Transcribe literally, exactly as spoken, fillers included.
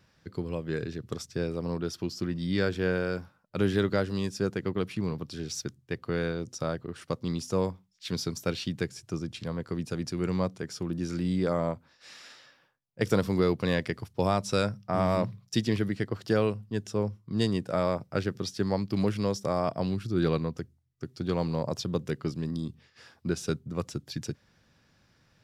jako v hlavě, že prostě za mnou jde spoustu lidí a že, a že dokážu měnit svět jako k lepšímu, no, protože svět jako je docela jako špatný místo. Čím jsem starší, tak si to začínám jako víc a víc uvědomat, jak jsou lidi zlí a jak to nefunguje úplně jak jako v pohádce a mm. cítím, že bych jako chtěl něco měnit a, a že prostě mám tu možnost a, a můžu to dělat, no, tak, tak to dělám, no, a třeba to jako změní deset, dvacet, třicet